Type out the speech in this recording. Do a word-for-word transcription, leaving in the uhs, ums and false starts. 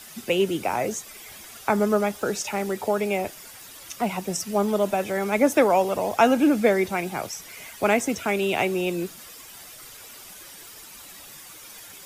baby, guys. I remember my first time recording it. I had this one little bedroom. I guess they were all little. I lived in a very tiny house. When I say tiny, I mean